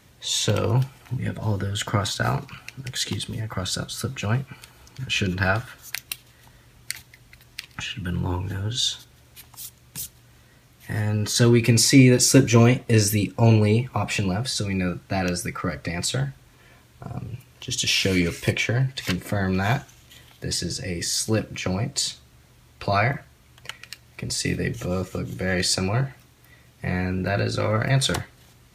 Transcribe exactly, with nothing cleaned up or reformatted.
So we have all those crossed out. Excuse me, I crossed out slip joint. I shouldn't have. Should have been long nose. And so we can see that slip joint is the only option left, so we know that that is the correct answer. Um, just to show you a picture to confirm that, this is a slip joint plier. You can see they both look very similar, and that is our answer.